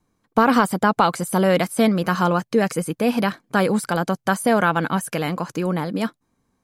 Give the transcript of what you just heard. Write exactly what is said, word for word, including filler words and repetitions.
Parhaassa tapauksessa löydät sen, mitä haluat työksesi tehdä, tai uskallat ottaa seuraavan askeleen kohti unelmia.